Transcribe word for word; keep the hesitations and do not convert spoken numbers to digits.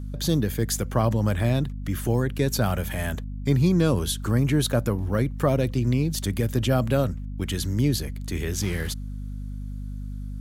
steps in to fix the problem at hand before it gets out of hand. And he knows Grainger's got the right product he needs to get the job done, which is music to his ears.